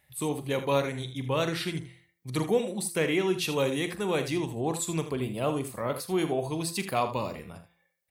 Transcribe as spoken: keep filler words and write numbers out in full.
Зов для барыни и барышень, в другом устарелый человек наводил ворсу на полинялый фрак своего холостяка-барина.